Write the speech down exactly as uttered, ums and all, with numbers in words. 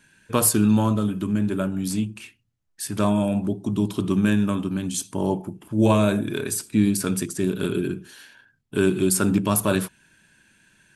Pas seulement dans le domaine de la musique, c'est dans beaucoup d'autres domaines, dans le domaine du sport. Pourquoi est-ce que ça ne s'exté- euh, euh, euh, ça ne dépasse pas les